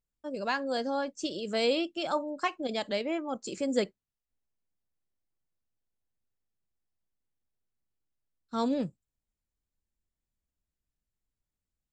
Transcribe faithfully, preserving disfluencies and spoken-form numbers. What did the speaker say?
Chỉ có ba người thôi, chị với cái ông khách người Nhật đấy với một chị phiên dịch. Không,